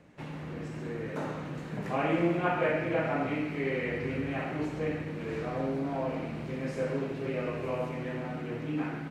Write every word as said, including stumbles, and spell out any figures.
Este, hay una pérdida también que tiene ajuste, le da uno y tiene serrucho y al otro lado tiene una guillotina.